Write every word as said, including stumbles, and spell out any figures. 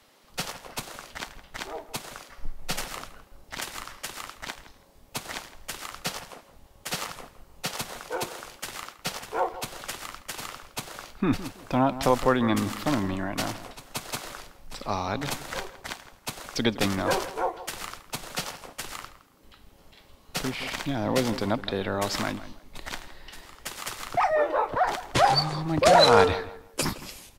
Hmm, they're not teleporting in front of me right now. It's odd. It's a good thing though. Pretty sh yeah, there wasn't an update or else my... Oh my god!